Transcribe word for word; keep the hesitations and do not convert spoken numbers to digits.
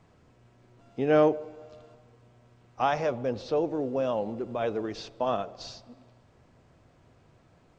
You know, I have been so overwhelmed by the response